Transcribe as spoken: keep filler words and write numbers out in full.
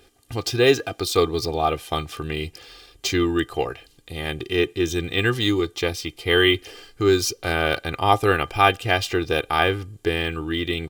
Well, today's episode was a lot of fun for me to record, and it is an interview with Jesse Carey, who is uh, an author and a podcaster that I've been reading